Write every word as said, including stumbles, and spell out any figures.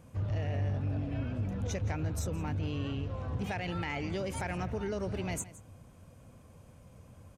ehm, cercando insomma di, di fare il meglio e fare una loro prima esperienza.